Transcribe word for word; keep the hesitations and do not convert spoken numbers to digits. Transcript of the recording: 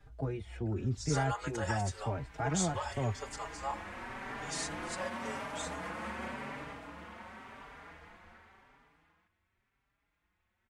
koji su inspiraciju za svoje stvaralaštvo.